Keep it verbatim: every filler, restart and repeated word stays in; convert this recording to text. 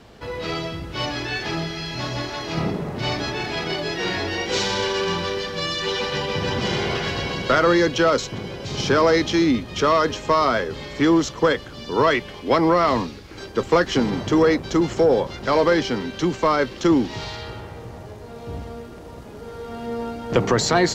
Battery adjust. Shell H E, charge five. Fuse quick. Right, one round. Deflection two eight two four. Elevation two five two. The precise